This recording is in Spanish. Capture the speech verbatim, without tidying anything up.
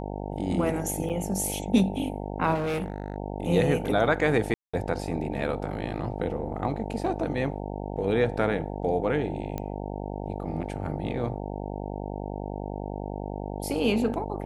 Bueno, sí, Y, eso sí. A ver, y eh, es, te la verdad que es difícil estar sin dinero también, ¿no? Pero aunque quizás también podría estar eh, pobre y, y con muchos amigos. Sí, supongo